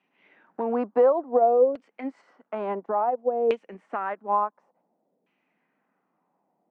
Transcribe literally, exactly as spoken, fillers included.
When we build roads and, and driveways and sidewalks,